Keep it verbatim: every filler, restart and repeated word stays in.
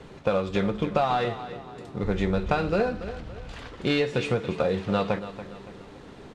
Teraz idziemy tutaj, wychodzimy tędy i jesteśmy tutaj na tak